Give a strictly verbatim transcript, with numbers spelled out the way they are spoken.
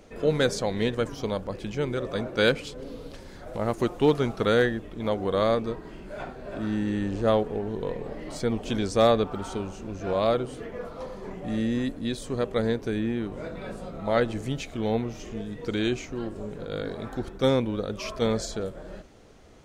Comercialmente vai funcionar a partir de janeiro, está em teste, mas já foi toda entregue, inaugurada e já sendo utilizada pelos seus usuários, e isso representa aí mais de vinte quilômetros de trecho, é, encurtando a distância